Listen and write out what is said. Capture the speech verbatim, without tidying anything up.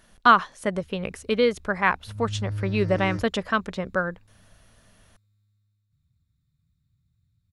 "Ah," said the phoenix, "it is, perhaps, fortunate for you that I am such a competent bird."